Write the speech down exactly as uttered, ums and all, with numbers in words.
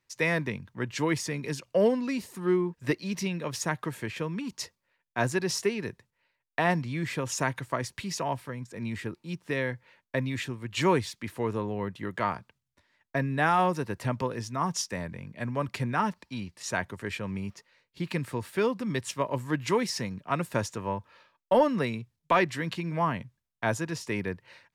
standing, rejoicing is only through the eating of sacrificial meat, as it is stated, and you shall sacrifice peace offerings, and you shall eat there, and you shall rejoice before the Lord your God. And now that the temple is not standing, and one cannot eat sacrificial meat, he can fulfill the mitzvah of rejoicing on a festival only by drinking wine, as it is stated,